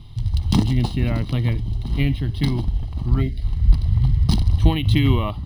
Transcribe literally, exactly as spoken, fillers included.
As you can see there, it's like an inch or two root. twenty-two uh,